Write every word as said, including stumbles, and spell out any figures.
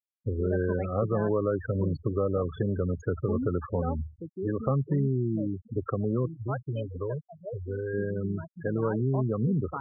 ואז אמרו עליי שאני מסוגל להלחין גם את ספר הטלפונים. הלחנתי בכמויות בלתי נגדות, ואלו היו ימים בכלל.